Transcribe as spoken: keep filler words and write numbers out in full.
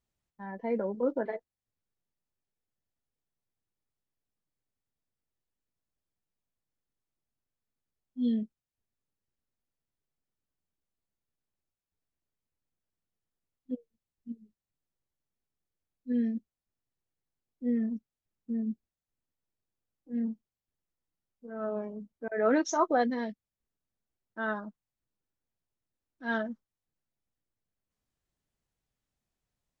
À, thấy đủ bước rồi đấy. Ừ. Ừ. Ừ. Ừ. Ừ. Ừ. Ừ. Rồi rồi đổ nước sốt lên ha. À. À.